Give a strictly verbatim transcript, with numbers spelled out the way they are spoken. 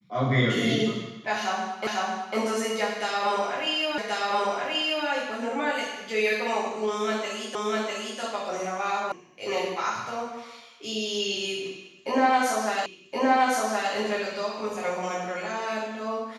Ah, okey, okey. Y ajá, ajá. Entonces ya estábamos arriba, estábamos arriba y pues normal, eh, yo llevé como un mantelito, un mantelito para poner abajo en el pasto y nada, o sea nada, o sea, entre los dos comenzaron como a enrolarlo.